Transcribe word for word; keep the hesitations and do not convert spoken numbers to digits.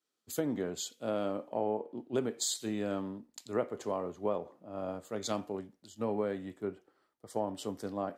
fingers uh, or limits the um, the repertoire as well. Uh, for example, there's no way you could perform something like